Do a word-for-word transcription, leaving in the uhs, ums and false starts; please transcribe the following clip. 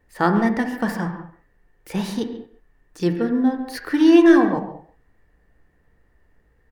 そんな時こそ、ぜひ自分の作り笑顔を